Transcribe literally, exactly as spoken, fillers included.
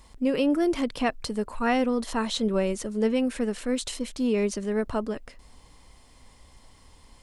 New England had kept to the quiet old-fashioned ways of living for the first fifty years of the Republic.